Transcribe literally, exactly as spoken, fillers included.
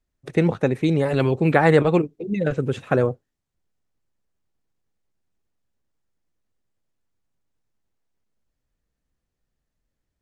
وجبتين مختلفين يعني، لما بكون جعان يا باكل قدامي يا سندوتشات حلاوه.